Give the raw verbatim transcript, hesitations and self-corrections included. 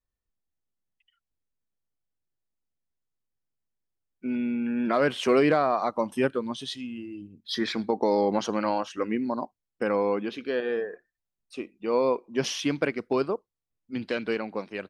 Mm, a ver, suelo ir a, a conciertos, no sé si, si es un poco más o menos lo mismo, ¿no? Pero yo sí que, sí, yo, yo siempre que puedo intento ir a un concierto.